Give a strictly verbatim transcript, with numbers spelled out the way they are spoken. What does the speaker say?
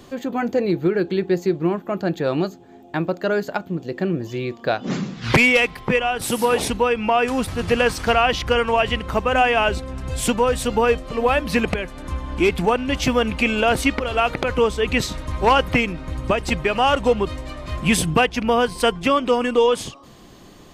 गोडथनी video clip bro अम पे करो अत मुतलिक मजीद कत बेक सुबह सुबह मायूस तो दिलस खराश कर वाजन खबर आई आज सुबह सुबह पुलवाम जिले पे ये वन कि लासीपुर इलाक पे अकिस खातिन बच्चे बेमार गोमुत इस बच्चे महज सत्जोन दोहन